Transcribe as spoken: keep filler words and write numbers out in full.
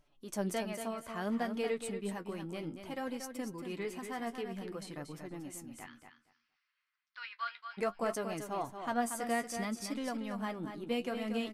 이 전장에서 다음 단계를 준비하고 있는 테러리스트 무리를 사살하기 위한 것이라고 설명했습니다. 공격 과정에서 하마스가 지난 칠 일 억류한 이백여 명의